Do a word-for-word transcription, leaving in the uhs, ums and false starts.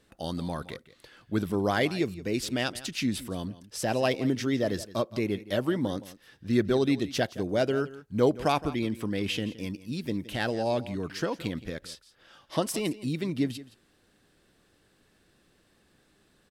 on the market. With a variety of base maps to choose from, satellite imagery that is updated every month, the ability to check the weather, know property information, and even catalog your trail cam pics, HuntStand even gives